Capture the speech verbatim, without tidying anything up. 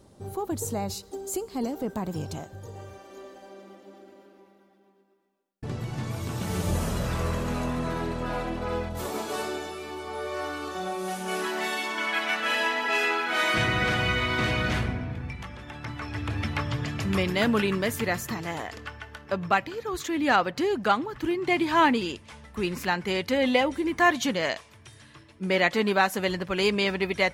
forward slash Sinhala web අඩවියට. මෙන්න මුලින්ම සිරස්තල. බටහිර ඕස්ට්‍රේලියාවට ගංවතුරින් දැඩි හානි. ක්වීන්ස්ලන්තයට ලැබුගිනි තර්ජන. මෙරට නිවාස වෙළඳපොලේ මේ වන විට